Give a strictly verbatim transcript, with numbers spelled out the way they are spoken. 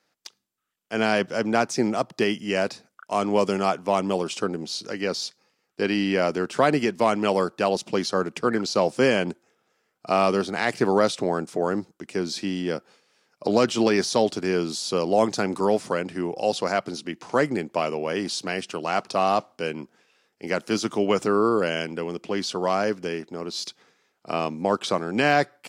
and I've, I've not seen an update yet on whether or not Von Miller's turned him. I guess that he uh, they're trying to get Von Miller, Dallas police are, to turn himself in. Uh, there's an active arrest warrant for him because he uh, allegedly assaulted his uh, longtime girlfriend, who also happens to be pregnant, by the way. He smashed her laptop and, and got physical with her. And uh, when the police arrived, they noticed um, marks on her neck